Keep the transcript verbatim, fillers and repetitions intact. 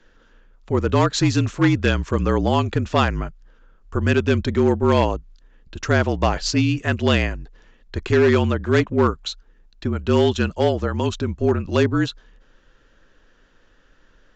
For the dark season freed them from their long confinement, permitted them to go abroad, to travel by sea and land, to carry on their great works, to indulge in all their most important labors,